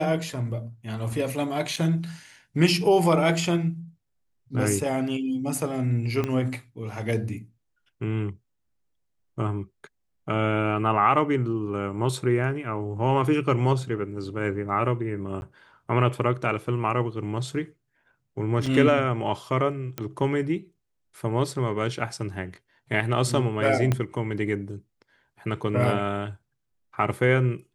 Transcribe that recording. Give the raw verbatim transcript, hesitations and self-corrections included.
اكشن بقى، يعني لو في افلام اكشن مش اوفر اكشن، بس اي. يعني مثلا جون ويك والحاجات دي. امم فاهم. آه، انا العربي المصري يعني، او هو ما فيش غير مصري بالنسبه لي. العربي ما عمري اتفرجت على فيلم عربي غير مصري. والمشكله امم. مؤخرا الكوميدي في مصر ما بقاش احسن حاجه. يعني احنا اصلا مميزين فعلا. في الكوميدي جدا. احنا فعلا. كنا حرفيا